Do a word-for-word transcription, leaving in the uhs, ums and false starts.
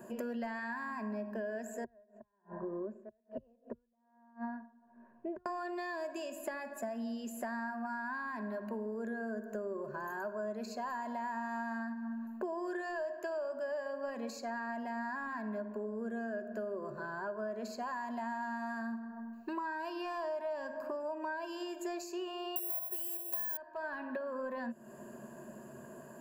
तुला न कस सांगू सखे तुला, दोन दिवसाचा ईसावान पुरतो हा वर्षाला, पुरतो ग वर्षाला न पुरतो हा वर्षाला। माय रखू माई जशी न पिता पांडुरंग,